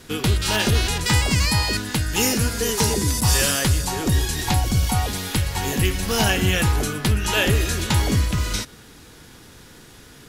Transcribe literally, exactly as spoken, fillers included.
Rimaya